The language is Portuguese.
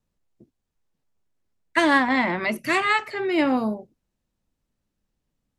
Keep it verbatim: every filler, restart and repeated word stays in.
Ah, é, mas caraca, meu.